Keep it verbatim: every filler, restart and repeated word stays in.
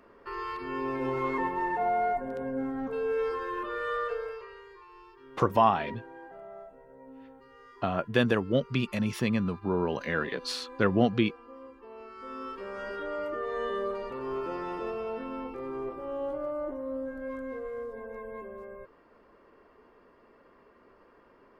provide, uh, then there won't be anything in the rural areas. There won't be